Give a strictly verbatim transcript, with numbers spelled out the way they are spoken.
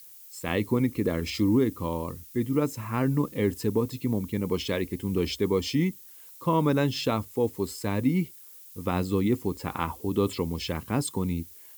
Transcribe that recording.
سعی کنید که در شروع کار به دور از هر نوع ارتباطی که ممکنه با شریکتون داشته باشید، کاملا شفاف و صریح وظایف و تعهدات رو مشخص کنید